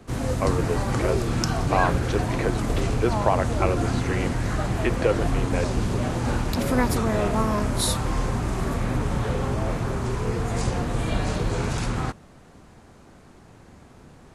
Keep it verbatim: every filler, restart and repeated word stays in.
over this because um, just because you keep this product out of the stream, it doesn't mean that. I forgot to wear a watch.